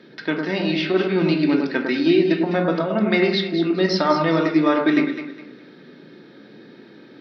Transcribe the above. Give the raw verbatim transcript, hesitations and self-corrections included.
करते हैं, ईश्वर भी उन्हीं की मदद करते हैं। ये देखो मैं बताऊं ना, मेरे स्कूल में सामने वाली दीवार पे लिख